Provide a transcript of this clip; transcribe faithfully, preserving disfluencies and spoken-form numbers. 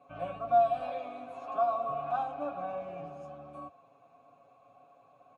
In the maze, stroll down the maze.